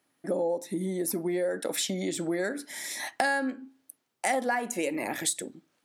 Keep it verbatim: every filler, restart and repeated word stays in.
God, he is weird of she is weird. Um, het leidt weer nergens toe.